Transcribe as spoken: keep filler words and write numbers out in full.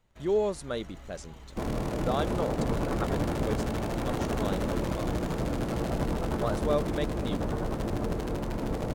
Yours may be pleasant, but I'm not in the habit of wasting much time over mine. Might as well be making new.